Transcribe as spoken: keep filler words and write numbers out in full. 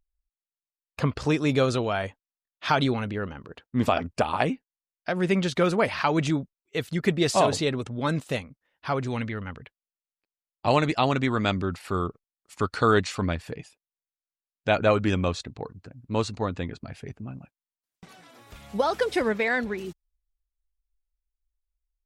completely goes away, how do you want to be remembered? I mean, if I die? Everything just goes away. How would you, if you could be associated oh. with one thing, how would you want to be remembered? I want to be, I want to be remembered for, for courage for my faith. That that would be the most important thing. Most important thing is my faith in my life. Welcome to Rivera and Reed.